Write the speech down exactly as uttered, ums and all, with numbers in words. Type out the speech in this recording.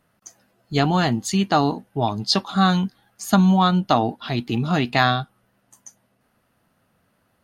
有無人知道黃竹坑深灣道係點去㗎